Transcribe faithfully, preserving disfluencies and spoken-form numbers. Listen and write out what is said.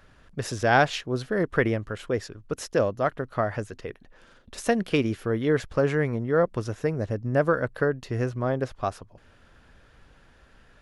Missus Ashe was very pretty and persuasive, but still Doctor Carr hesitated. To send Katie for a year's pleasuring in Europe was a thing that had never occurred to his mind as possible.